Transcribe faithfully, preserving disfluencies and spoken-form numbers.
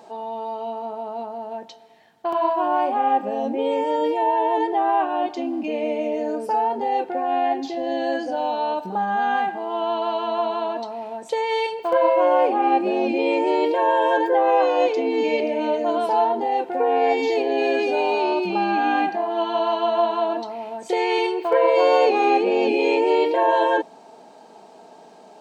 heart. I have a million nightingales on the branches of my heart. Sing, I have a million nightingales on the branches of my heart. Sing, I have a million